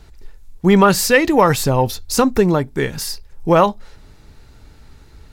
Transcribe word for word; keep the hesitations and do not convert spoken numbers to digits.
We must say to ourselves something like this: well,